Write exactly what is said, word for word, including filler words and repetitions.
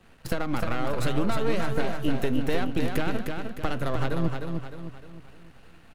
estar amarrado. O sea, yo una vez hasta intenté aplicar para trabajar en un